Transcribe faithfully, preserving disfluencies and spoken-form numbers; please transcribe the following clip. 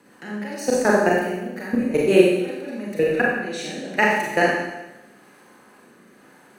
Encara s'estava patint un canvi de llei per permetre la reconèixer en la pràctica